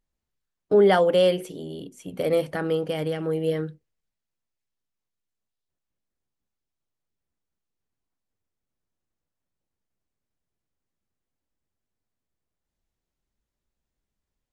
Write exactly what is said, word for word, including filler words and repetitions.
Un laurel, si, si tenés, también quedaría muy bien.